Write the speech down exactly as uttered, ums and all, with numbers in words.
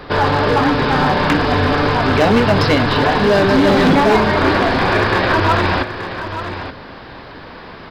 Gamit ang sensya.